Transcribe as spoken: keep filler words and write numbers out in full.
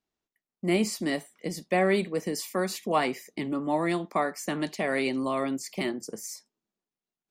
Naismith is buried with his first wife in Memorial Park Cemetery in Lawrence, Kansas.